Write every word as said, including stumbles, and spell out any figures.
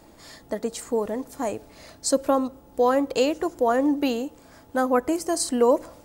that is four and five. So, from point A to point B, now what is the slope?